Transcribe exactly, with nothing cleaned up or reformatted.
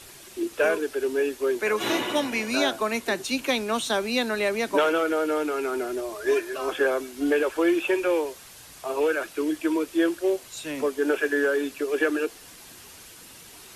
Y tarde, pero me di cuenta. ¿Pero usted convivía ah. con esta chica y no sabía, no le había... No, no, no, no, no, no, no, no. Eh, o sea, me lo fue diciendo ahora, este último tiempo, sí. porque no se le había dicho. O sea, me lo...